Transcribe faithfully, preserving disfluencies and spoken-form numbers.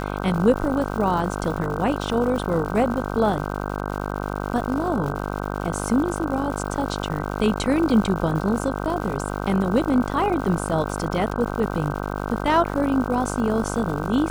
and whip her with rods till her white shoulders were red with blood. But lo, as soon as the rods touched her, they turned into bundles of feathers, and the women tired themselves to death with whipping, without hurting Graciosa the least